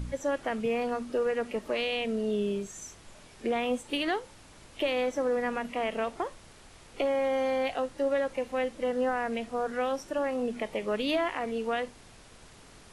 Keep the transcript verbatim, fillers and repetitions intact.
Eso también obtuve lo que fue mis Blind Estilo, que es sobre una marca de ropa. Eh, obtuve lo que fue el premio a mejor rostro en mi categoría, al igual